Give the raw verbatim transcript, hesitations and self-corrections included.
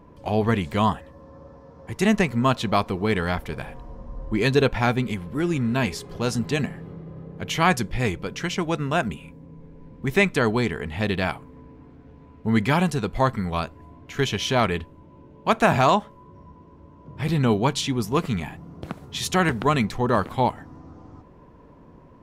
already gone. I didn't think much about the waiter after that. We ended up having a really nice, pleasant dinner. I tried to pay, but Trisha wouldn't let me. We thanked our waiter and headed out. When we got into the parking lot, Trisha shouted, "What the hell?" I didn't know what she was looking at. She started running toward our car.